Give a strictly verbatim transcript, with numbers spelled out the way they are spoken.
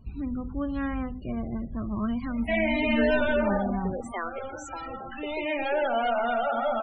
มันก็พูดง่ายอะแกแต่ขอให้ทำให้ดีๆเลย It sounded decided